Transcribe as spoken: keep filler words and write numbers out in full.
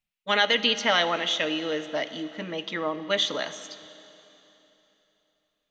One other detail I want to show you is that you can make your own wish list.